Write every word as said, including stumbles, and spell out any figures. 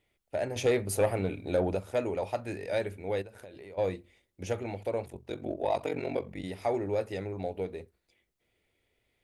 فانا شايف بصراحه ان لو دخلوا لو حد عرف ان هو يدخل الاي اي بشكل محترم في الطب، واعتقد ان هم بيحاولوا دلوقتي يعملوا الموضوع ده،